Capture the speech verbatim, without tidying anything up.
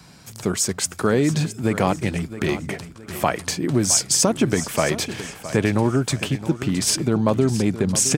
or sixth grade, they got in a big fight. It was such a big fight that in order to keep the peace, their mother made them sit